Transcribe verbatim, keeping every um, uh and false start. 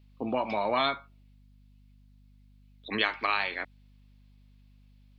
ผมบอกหมอว่าผมอยากตายครับ